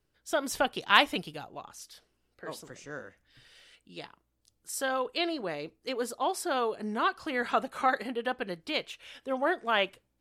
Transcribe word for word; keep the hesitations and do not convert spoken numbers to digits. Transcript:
Something's fucky. I think he got lost, personally. Oh, for sure. Yeah. So anyway, it was also not clear how the car ended up in a ditch. There weren't like